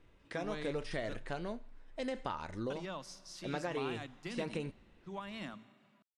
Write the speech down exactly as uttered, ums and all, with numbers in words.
che lo cercano e ne parlo e magari sia anche in